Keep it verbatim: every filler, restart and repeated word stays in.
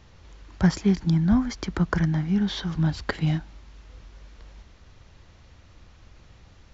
последние новости по коронавирусу в москве